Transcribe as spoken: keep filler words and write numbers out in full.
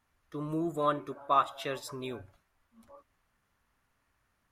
To move on to pastures new.